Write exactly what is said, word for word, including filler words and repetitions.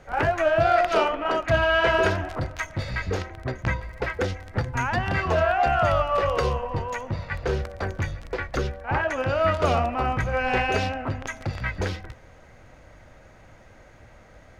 I will on my back. I will. I will on my back.